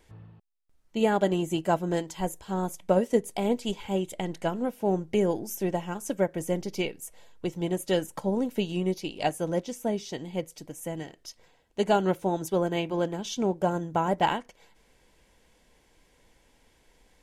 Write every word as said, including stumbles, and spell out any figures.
The Albanese government has passed both its anti-hate and gun reform bills through the House of Representatives, with ministers calling for unity as the legislation heads to the Senate. The gun reforms will enable a national gun buyback